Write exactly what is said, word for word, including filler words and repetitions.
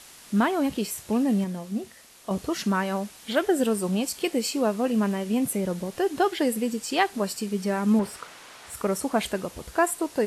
Mają jakiś wspólny mianownik? Otóż mają. Żeby zrozumieć, kiedy siła woli ma najwięcej roboty, dobrze jest wiedzieć, jak właściwie działa mózg. Skoro słuchasz tego podcastu, to